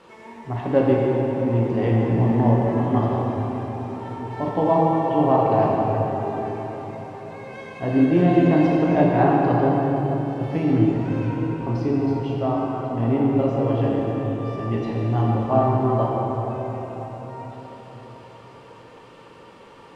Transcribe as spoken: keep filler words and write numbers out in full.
مرحبا بكم من العلم والنور والنهضة. قرطبة جوهرة العالم. هذه المدينة اللي كانت في الألف عام تضم ألفين مدينة، خمسين مستشفى، ثمانين مدرسة وجامعة، ستمائة حمام وقارب ونظافة.